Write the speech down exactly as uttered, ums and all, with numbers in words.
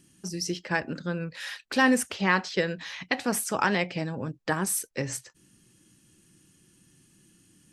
Süßigkeiten drin, kleines Kärtchen, etwas zur Anerkennung und das ist